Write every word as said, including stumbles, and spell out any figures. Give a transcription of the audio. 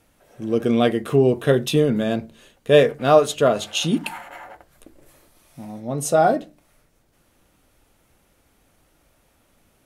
Looking like a cool cartoon, man. Okay, now let's draw his cheek on one side.